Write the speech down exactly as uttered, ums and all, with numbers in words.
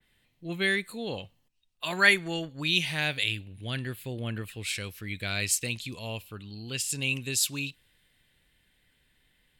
Well, very cool. All right, well, we have a wonderful, wonderful show for you guys. Thank you all for listening this week.